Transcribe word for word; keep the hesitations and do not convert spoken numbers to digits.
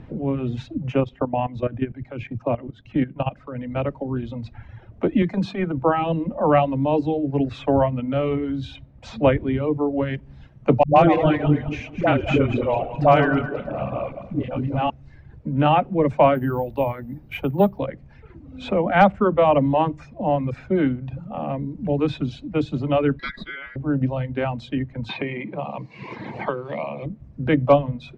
was just her mom's idea because she thought it was cute, not for any medical reasons. But you can see the brown around the muzzle, a little sore on the nose, slightly overweight. The body language that shows it all. Tired, uh, you know, not, not what a five-year-old dog should look like. So after about a month on the food, um, well, this is this is another picture of Ruby laying down, so you can see um, her uh, big bones.